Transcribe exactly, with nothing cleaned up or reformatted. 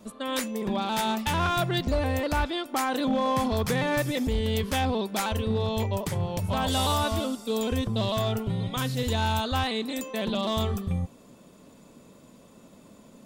Understand me why? Every day la fi ń pariwo, oh baby mi fẹ́ ò gbariwo, oh oh oh. I love you torí tọrùn, má ṣe yà láì ní tẹ́lọ́rùn.